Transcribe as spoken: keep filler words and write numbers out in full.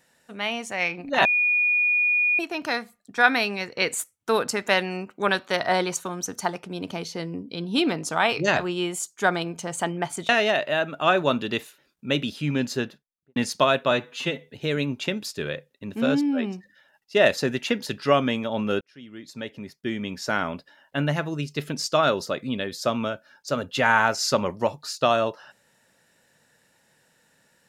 Amazing. Yeah. When you think of drumming, it's thought to have been one of the earliest forms of telecommunication in humans, right? Yeah. We used drumming to send messages. Yeah, yeah. Um, I wondered if maybe humans had been inspired by chi- hearing chimps do it in the first mm. place. Yeah, so the chimps are drumming on the tree roots, making this booming sound, and they have all these different styles. Like, you know, some are some are jazz, some are rock style.